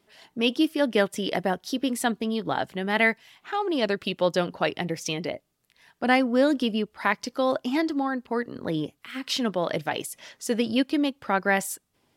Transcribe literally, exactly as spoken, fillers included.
make you feel guilty about keeping something you love, no matter how many other people don't quite understand it. But I will give you practical and, more importantly, actionable advice so that you can make progress